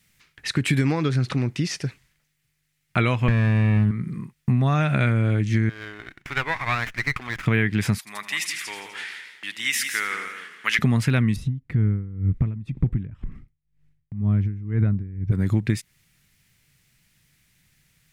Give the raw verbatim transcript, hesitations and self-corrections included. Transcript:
Est-ce que tu demandes aux instrumentistes? Alors, euh, moi, euh, je... tout d'abord, avant d'expliquer comment je travaille avec les instrumentistes, il faut que je dise que moi, j'ai commencé la musique euh, par la musique populaire. Moi, je jouais dans des, dans des groupes de